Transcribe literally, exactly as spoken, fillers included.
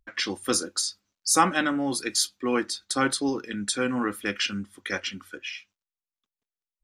actual physics, some animals exploit total internal reflection for catching fish.